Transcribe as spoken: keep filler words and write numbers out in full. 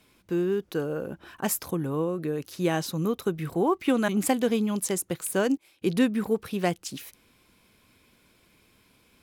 thérapeute, euh, astrologue, euh, qui a son autre bureau. Puis on a une salle de réunion de seize personnes et deux bureaux privatifs.